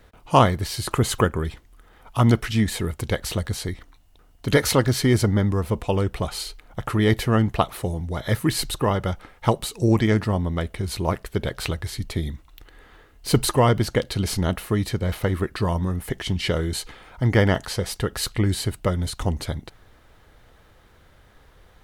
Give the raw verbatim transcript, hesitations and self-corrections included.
Hi, this is Chris Gregory. I'm the producer of The Dex Legacy. The Dex Legacy is a member of Apollo Plus, a creator-owned platform where every subscriber helps audio drama makers like the Dex Legacy team. Subscribers get to listen ad-free to their favourite drama and fiction shows and gain access to exclusive bonus content.